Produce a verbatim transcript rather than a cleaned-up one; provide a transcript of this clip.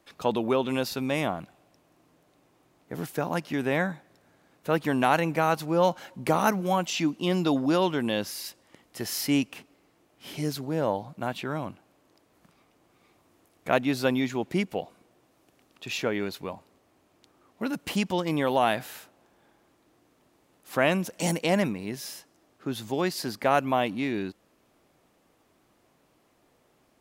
called the wilderness of man. You ever felt like you're there? Feel like you're not in God's will? God wants you in the wilderness to seek his will, not your own. God uses unusual people to show you his will. What are the people in your life, friends and enemies, whose voices God might use